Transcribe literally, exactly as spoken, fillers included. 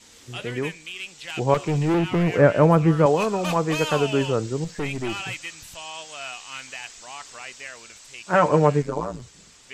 Entendeu? O Rock in Rio tem, é, é uma vez ao ano ou uma vez a cada dois anos? Eu não sei direito. Ah, é uma vez ao ano?